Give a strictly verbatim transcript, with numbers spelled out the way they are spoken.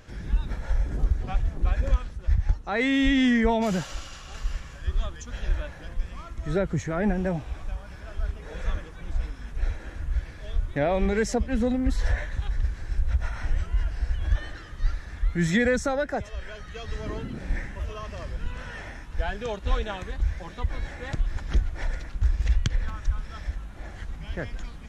Ben, ben de var mısın? Ay olmadı. Abi çok iyi ben. Güzel koşuyor. Aynen devam. Ya onları hesaplıyoruz oğlum biz. Rüzgarı hesaba kat. Geldi orta oyna abi. Orta pozisyonda. Gel.